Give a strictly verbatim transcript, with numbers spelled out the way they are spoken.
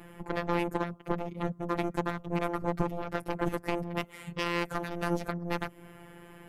これドリンクだ、ドリンクだ、ドリンクだ、皆の取り渡してごひゃくえんでね、えー、かなり何時間もね、